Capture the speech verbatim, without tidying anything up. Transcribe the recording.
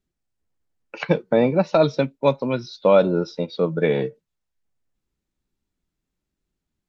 É engraçado, sempre conta umas histórias assim sobre.